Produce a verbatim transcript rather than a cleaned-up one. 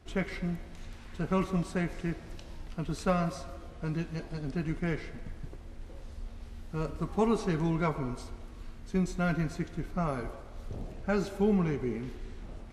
protection to health and safety and to science and, and education. Uh, the policy of all governments since nineteen sixty-five has formally been